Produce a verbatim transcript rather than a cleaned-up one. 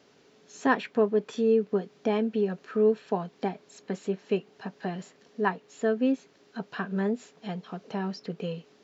Such property would then be approved for that specific purpose, like serviced apartments and hotels today.